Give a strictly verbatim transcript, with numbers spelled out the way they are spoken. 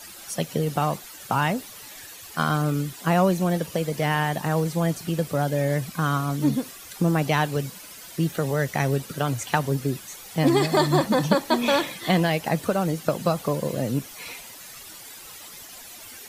It's like about five. Um, I always wanted to play the dad. I always wanted to be the brother. Um, when my dad would leave for work, I would put on his cowboy boots and and, and like I put on his belt buckle, and